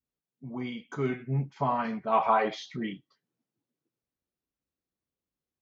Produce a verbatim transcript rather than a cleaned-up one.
We couldn't find the high street.